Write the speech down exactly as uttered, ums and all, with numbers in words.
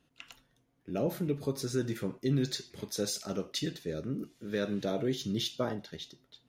Laufende Prozesse, die vom init-Prozess adoptiert werden, werden dadurch nicht beeinträchtigt.